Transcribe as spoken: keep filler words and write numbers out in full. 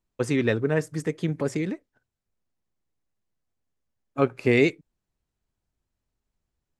Posible. ¿Alguna vez viste Kim Possible? Ok,